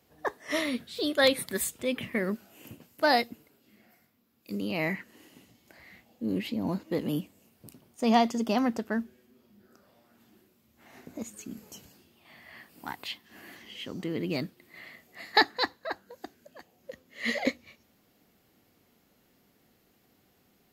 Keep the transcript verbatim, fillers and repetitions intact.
She likes to stick her butt in the air. Ooh, she almost bit me. Say hi to the camera, Tipper. Let's see. Watch. She'll do it again.